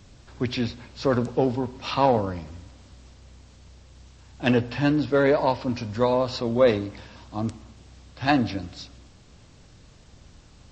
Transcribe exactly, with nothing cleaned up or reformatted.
which is sort of overpowering. And it tends very often to draw us away on tangents